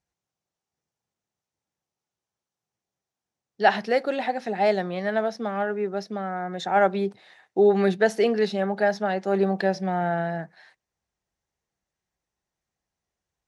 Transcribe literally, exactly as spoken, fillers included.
لأ، هتلاقي كل حاجة في العالم، يعني أنا باسمع عربي وباسمع مش عربي، ومش بس English يعني ممكن أسمع إيطالي، ممكن أسمع